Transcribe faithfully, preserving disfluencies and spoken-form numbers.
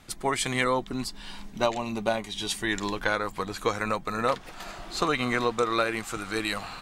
This portion here opens. That one in the back is just for you to look out of, but let's go ahead and open it up so we can get a little better lighting for the video.